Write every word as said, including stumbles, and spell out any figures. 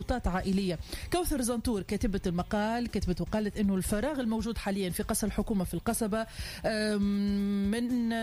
عائلية. كوثر زنطور كاتبة المقال كتبت وقالت إنه الفراغ الموجود حاليا في قصر الحكومة في القصبة من